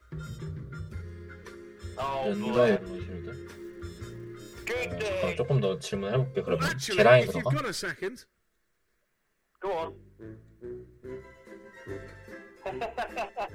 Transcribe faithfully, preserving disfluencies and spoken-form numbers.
어, 누가 이러시는데? 어, 조금 더 질문을 해볼게. 그러면 계란이 들어가? Go on.